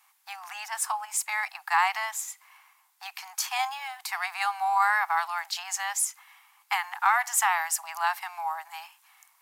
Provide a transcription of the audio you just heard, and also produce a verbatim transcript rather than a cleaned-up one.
You lead us, Holy Spirit. You guide us. You continue to reveal more of our Lord Jesus. And our desire is we love him more, and they